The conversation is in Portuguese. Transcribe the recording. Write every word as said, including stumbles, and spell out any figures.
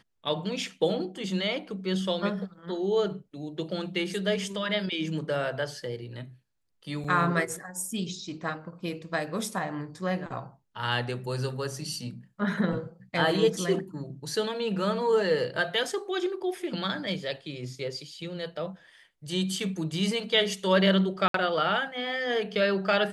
alguns pontos, né, que o pessoal me Aham. contou do, do contexto da história Sim. mesmo da, da série, né? Que Ah, o. mas assiste, tá? Porque tu vai gostar, é muito legal. Ah, depois eu vou assistir. É Aí é muito legal. tipo, se eu não me engano, é, até você pode me confirmar, né? Já que você assistiu, né, tal. De tipo, dizem que a história era do cara lá, né? Que aí o cara